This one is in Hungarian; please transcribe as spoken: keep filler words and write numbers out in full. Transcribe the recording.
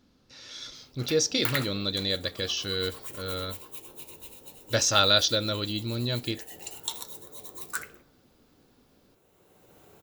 Úgyhogy ez két nagyon-nagyon érdekes ö, ö, beszállás lenne, hogy így mondjam, két